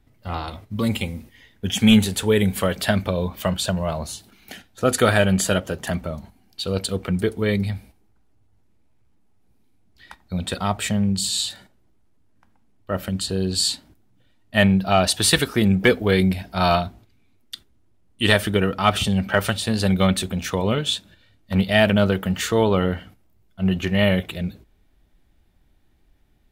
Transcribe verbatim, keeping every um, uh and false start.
uh, blinking, which means it's waiting for a tempo from somewhere else. So let's go ahead and set up that tempo. So let's open Bitwig, go into Options, Preferences, and uh, specifically in Bitwig, uh, you'd have to go to Options and Preferences and go into Controllers, and you add another controller under Generic, and